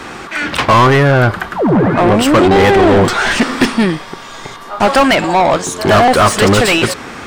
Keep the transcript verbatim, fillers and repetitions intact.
Oh yeah. Oh, I just went near the Lord. I've done it more. I've, I've done literally it.